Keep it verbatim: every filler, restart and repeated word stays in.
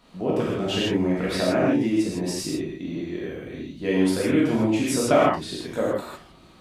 Вот и в отношении моей профессиональной деятельности, и я не устаю этому учиться там. То есть это как